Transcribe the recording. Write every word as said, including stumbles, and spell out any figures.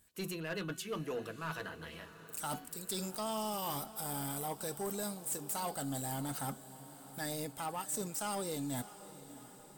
จริงๆแล้วเนี่ยมันเชื่อมโยงกันมากขนาดไหนอ่ะครับจริงๆก็เราเคยพูดเรื่องซึมเศร้ากันมาแล้วนะครับในภาวะซึมเศร้าเองเนี่ย